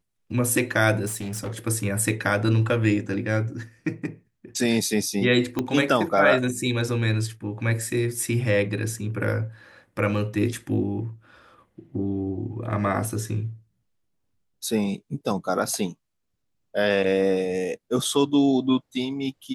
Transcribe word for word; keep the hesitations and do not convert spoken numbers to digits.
uma secada, assim. Só que, tipo assim, a secada nunca veio, tá ligado? Sim, sim, E sim. aí, tipo, como é que Então, você faz, cara, assim, mais ou menos? Tipo, como é que você se regra, assim, pra, pra manter, tipo, o, a massa, assim? sim. Então, cara, assim, é, eu sou do, do time